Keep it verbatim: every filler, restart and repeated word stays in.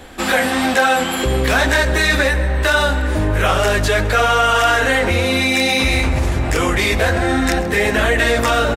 ಕಂಡ ಘನತೆವೆತ್ತ ರಾಜಕಾರಣಿ ದುಡಿದಂತೆ ನಡೆವ